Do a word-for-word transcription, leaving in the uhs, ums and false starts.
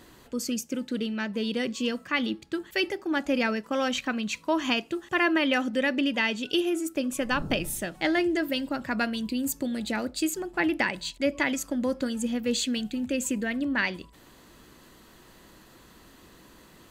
Possui estrutura em madeira de eucalipto, feita com material ecologicamente correto para melhor durabilidade e resistência da peça. Ela ainda vem com acabamento em espuma de altíssima qualidade, detalhes com botões e revestimento em tecido animale.